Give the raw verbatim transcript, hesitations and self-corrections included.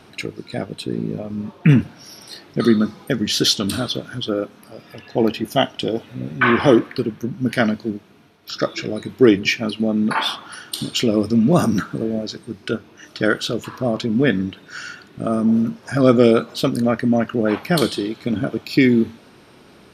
ventricular cavity. Um, every every system has a has a, a quality factor. You hope that a mechanical structure like a bridge has one that's much lower than one, otherwise it would uh, tear itself apart in wind. Um, however, something like a microwave cavity can have a Q